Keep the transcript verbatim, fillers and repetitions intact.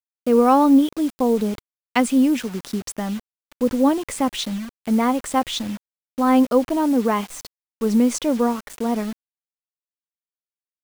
They were all neatly folded, as he usually keeps them, with one exception, and that exception, lying open on the rest, was Mister Brock's letter.